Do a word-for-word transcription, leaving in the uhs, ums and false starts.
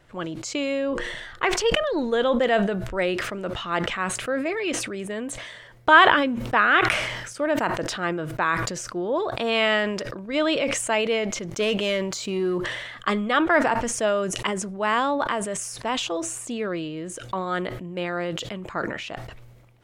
twenty-two. I've taken a little bit of the break from the podcast for various reasons, but I'm back sort of at the time of back to school and really excited to dig into a number of episodes as well as a special series on marriage and partnership.